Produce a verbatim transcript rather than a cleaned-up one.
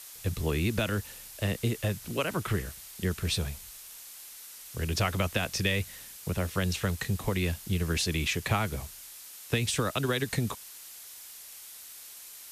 employee, a better uh, at whatever career you're pursuing. We're going to talk about that today with our friends from Concordia University, Chicago. Thanks to our underwriter, Concordia.